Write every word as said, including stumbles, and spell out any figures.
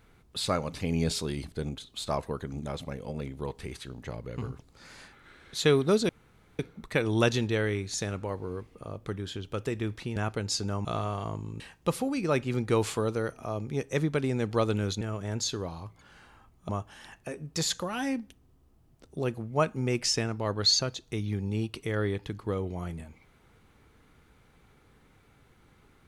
simultaneously, then stopped working. That was my only real tasting room job ever. So those are kind of legendary Santa Barbara uh, producers, but they do P. Napa and Sonoma. Um, before we like even go further, um, you know, everybody and their brother knows now and Syrah. Um, uh, describe like what makes Santa Barbara such a unique area to grow wine in.